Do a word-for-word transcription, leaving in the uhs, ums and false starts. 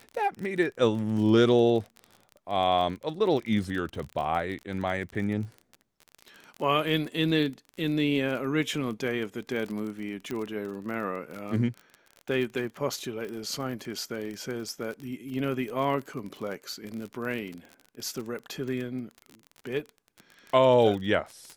that made it a little, um, a little easier to buy, in my opinion. Well, in in the in the uh, original Day of the Dead movie of George A. Romero, um, mm-hmm. they they postulate, the scientist they says that the you know the R complex in the brain, it's the reptilian bit. Oh that, yes.